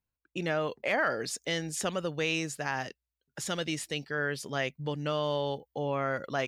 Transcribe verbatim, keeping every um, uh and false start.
you know, errors in some of the ways that some of these thinkers like Bonneau or like